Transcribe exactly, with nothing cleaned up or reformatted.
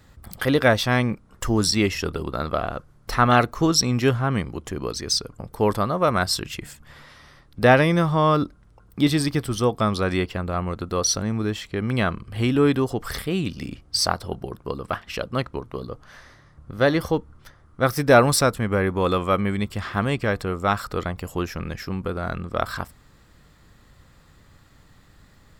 خیلی قشنگ توضیحش داده بودن و تمرکز اینجا همین بود توی بازی سوم، کورتانا و مستر چیف. در این حال یه چیزی که تو ذوقم زد یکم در مورد داستان این بودش که میگم هیلو دو خب خیلی سطح برد بالا، وحشتناک برد بالا، ولی خب وقتی در اون سطح میبری بالا و میبینی که همه کاراکتر وقت دارن که خودشون نشون بدن و خف